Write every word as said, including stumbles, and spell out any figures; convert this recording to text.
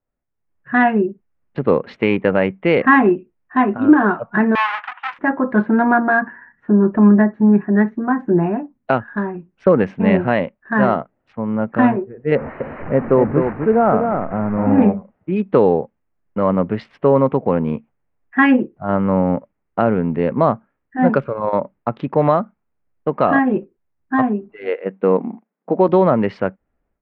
はい。ちょっとしていただいて、はい。はい。あ今、あの、したことそのまま、その友達に話しますね。あ、はい。そうですね。ええ、はい。じはい。ゃあ、そんなは感い。じで、えっと、物質が、あはい。の、B 棟のあの物質棟のところに、はい。あの、あるんで、まあ、なんかはい。その、空きコマとかはい。あっはい。て、えっと、ここどうなんでしたっ